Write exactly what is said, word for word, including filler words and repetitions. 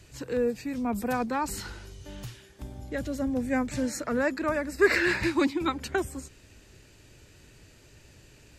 Firma Bradas. Ja to zamówiłam przez Allegro, jak zwykle, bo nie mam czasu.